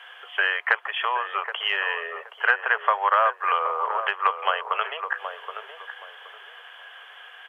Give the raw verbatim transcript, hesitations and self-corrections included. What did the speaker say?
C'est quelque chose qui est très très favorable au développement économique.